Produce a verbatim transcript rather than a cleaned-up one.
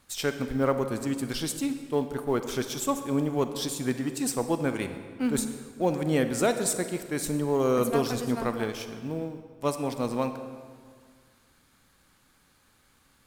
Если человек, например, работает с девяти до шести, то он приходит в шесть часов, и у него с шести до девяти свободное время. Mm-hmm. То есть он вне обязательств каких-то, если у него звонка должность не управляющая. Ну, возможно, от звонка.